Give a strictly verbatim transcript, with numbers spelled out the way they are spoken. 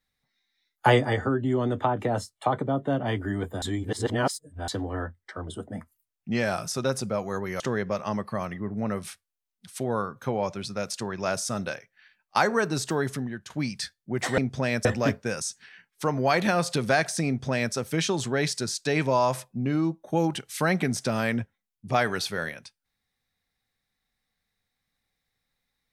I, I heard you on the podcast talk about that. I agree with that. So this is now similar terms with me. Yeah, so that's about where we are. Story about Omicron. You were one of four co-authors of that story last Sunday. I read the story from your tweet, which plants said like this. From White House to vaccine plants, officials race to stave off new, quote, Frankenstein virus variant.